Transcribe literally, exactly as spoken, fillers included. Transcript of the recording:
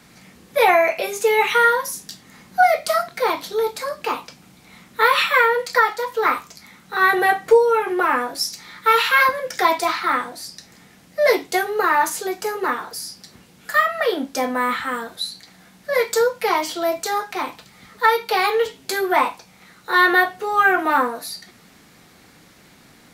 Where is your house? Little cat, little cat, I haven't got a flat. I'm a poor mouse. I haven't got a house. Little mouse, little mouse, come into my house. Little cat, little cat, I cannot do it. I'm a poor mouse.